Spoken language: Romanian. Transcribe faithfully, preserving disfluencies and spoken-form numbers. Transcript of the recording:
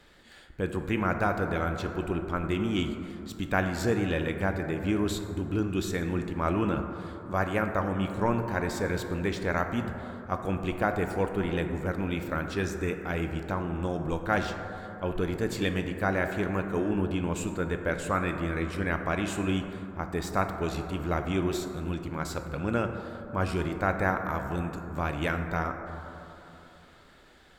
Pentru prima dată de la începutul pandemiei, spitalizările legate de virus dublându-se în ultima lună, varianta Omicron, care se răspândește rapid, a complicat eforturile guvernului francez de a evita un nou blocaj. Autoritățile medicale afirmă că unul din o sută de persoane din regiunea Parisului a testat pozitiv la virus în ultima săptămână, majoritatea având varianta